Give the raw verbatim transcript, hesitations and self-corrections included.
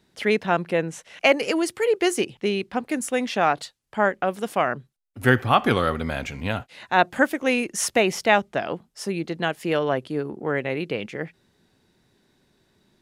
three pumpkins. And it was pretty busy, the pumpkin slingshot part of the farm. Very popular, I would imagine, yeah. Uh, perfectly spaced out, though, so you did not feel like you were in any danger.